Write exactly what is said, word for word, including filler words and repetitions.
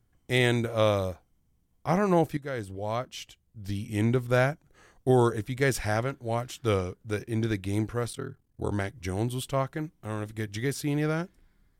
And uh, I don't know if you guys watched the end of that, or if you guys haven't watched the, the end of the game presser where Mac Jones was talking. I don't know if you guys, did you guys see any of that?